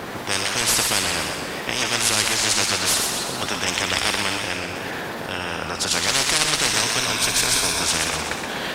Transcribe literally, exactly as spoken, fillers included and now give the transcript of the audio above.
dan Stefania. Yang akan saja is not to thank Herman and uh, dat soort zaken. En elkaar moeten helpen om succesvol te zijn ook.